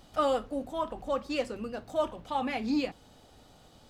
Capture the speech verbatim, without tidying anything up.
เออกูโคตรของโคตรเหี้ยส่วนมึงกับโคตรของพ่อแม่เหี้ย